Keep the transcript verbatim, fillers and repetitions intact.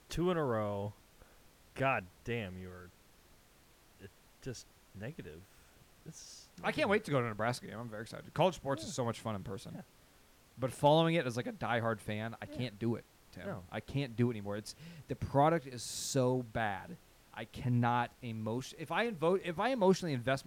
two in a row. God damn, you are just negative. It's I can't wait to go to a Nebraska game. I'm very excited. College sports yeah. is so much fun in person. Yeah. But following it as like a diehard fan, I yeah. can't do it, Tim. No. I can't do it anymore. It's the product is so bad. I cannot emotion if I invo- if I emotionally invest